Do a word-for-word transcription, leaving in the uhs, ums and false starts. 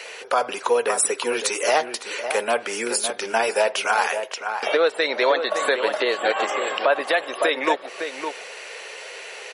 Public Order and Security Act cannot be used to deny that right. They were saying they wanted seven days notice, but the judge is saying, look,